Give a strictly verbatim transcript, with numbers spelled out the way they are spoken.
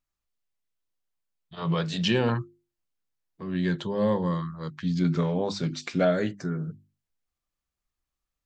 Ah bah D J, hein, obligatoire, euh, piste de danse, petite light. euh.